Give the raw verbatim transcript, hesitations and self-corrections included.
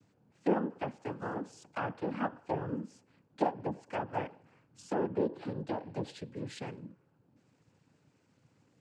Film festivals are to help films get discovered so they can get distribution.